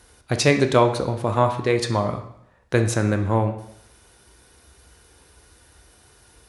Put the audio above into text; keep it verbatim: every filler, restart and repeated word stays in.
I take the dogs out for half a day tomorrow, then send them home.